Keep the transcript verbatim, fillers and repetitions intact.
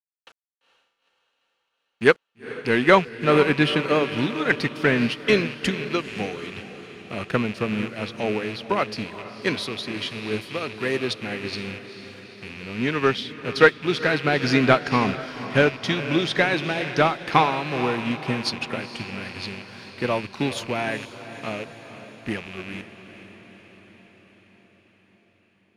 Yep, there you go. Another edition of Lunatic Fringe Into the Void. Uh, coming from you, as always, brought to you in association with the greatest magazine in the known universe. That's right, blue skies magazine dot com. Head to blue skies mag dot com where you can subscribe to the magazine, get all the cool swag, uh, be able to read